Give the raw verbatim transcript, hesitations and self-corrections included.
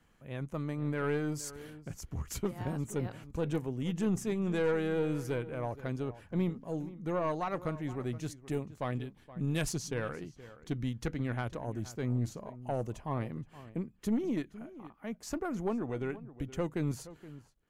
antheming there is at sports yes, events and yep. Pledge of Allegiancing there is at, at all kinds of, I mean, a, there are a lot of countries where they just don't find it necessary to be tipping your hat to all these things all the time. And to me, I sometimes wonder whether it betokens